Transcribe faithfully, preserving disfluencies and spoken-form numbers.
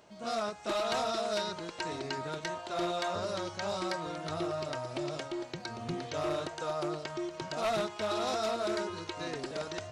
दातार तेरा दिता खावना दाता दातार तेरा